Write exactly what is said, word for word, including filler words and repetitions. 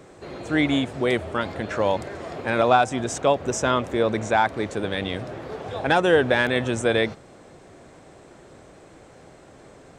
three D wave front control, and it allows you to sculpt the sound field exactly to the venue. Another advantage is that it